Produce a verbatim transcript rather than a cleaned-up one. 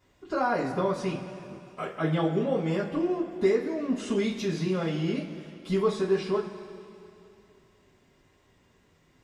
Traz. Então, assim, em algum momento teve um switchzinho aí que você deixou